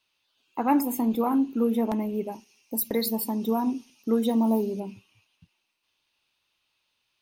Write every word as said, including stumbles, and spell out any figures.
Abans de Sant Joan, pluja beneïda; després de Sant Joan, pluja maleïda.